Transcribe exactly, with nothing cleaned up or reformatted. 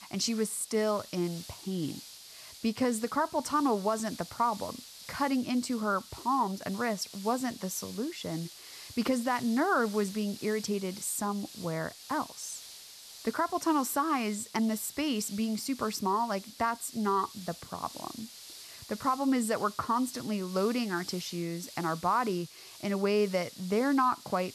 and she was still in pain because the carpal tunnel wasn't the problem. Cutting into her palms and wrists wasn't the solution because that nerve was being irritated somewhere else. The carpal tunnel size and the space being super small, like that's not the problem. The problem is that we're constantly loading our tissues and our body in a way that they're not quite